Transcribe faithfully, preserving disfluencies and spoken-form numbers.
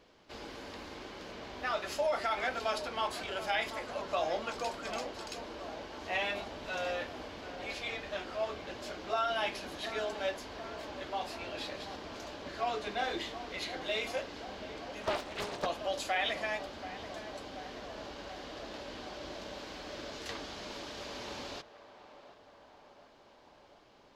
Nou, de voorganger, dat was de MAN vierenvijftig, ook wel hondenkop genoemd. En uh, hier zie je een groot, het belangrijkste verschil met de MAN vierenzestig. De grote neus is gebleven. Dit was bedoeld als botsveiligheid.